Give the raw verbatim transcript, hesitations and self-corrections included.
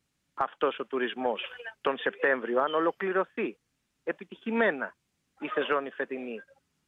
αυτός ο τουρισμός τον Σεπτέμβριο, αν ολοκληρωθεί επιτυχημένα η σεζόν η φετινή,